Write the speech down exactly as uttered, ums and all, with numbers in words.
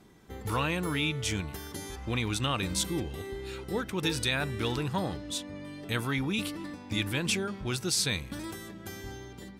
Brian Reed Junior, when he was not in school, worked with his dad building homes. Every week, the adventure was the same.